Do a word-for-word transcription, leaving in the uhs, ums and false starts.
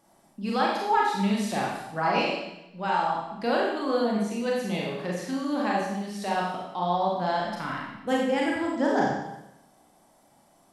You like to watch new stuff, right? Well, go to Hulu and see what's new because Hulu has new stuff all the time. Like Vanderpump Villa.